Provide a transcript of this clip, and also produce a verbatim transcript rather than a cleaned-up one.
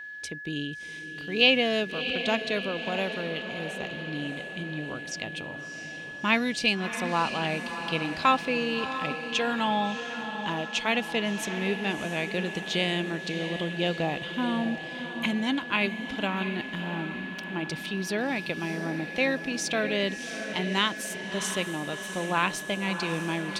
to be creative or productive or whatever it is that you need in your work schedule. My routine looks a lot like getting coffee, I journal, I try to fit in some movement, whether I go to the gym or do a little yoga at home, and then I put on um, my diffuser, I get my aromatherapy started, and that's the signal. That's the last thing I do in my routine.